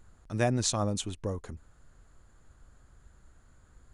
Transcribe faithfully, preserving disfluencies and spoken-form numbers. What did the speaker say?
And then the silence was broken.